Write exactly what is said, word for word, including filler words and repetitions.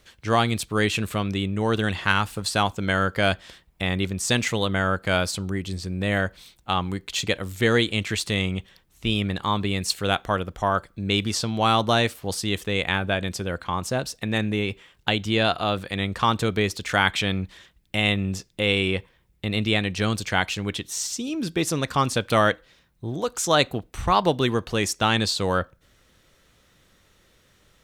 drawing inspiration from the northern half of South America and even Central America, some regions in there. Um, we should get a very interesting theme and ambience for that part of the park. Maybe some wildlife. We'll see if they add that into their concepts. And then the idea of an Encanto-based attraction and a an Indiana Jones attraction, which it seems, based on the concept art, looks like will probably replace Dinosaur.